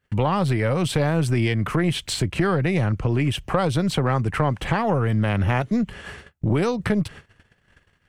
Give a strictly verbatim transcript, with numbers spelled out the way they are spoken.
Blasio says the increased security and police presence around the Trump Tower in Manhattan will continue.